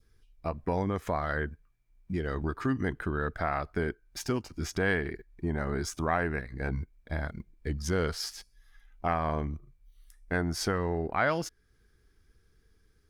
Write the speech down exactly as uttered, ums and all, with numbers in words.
a bona fide, you know, recruitment career path that still to this day, you know, is thriving and, and exists. Um, and so I also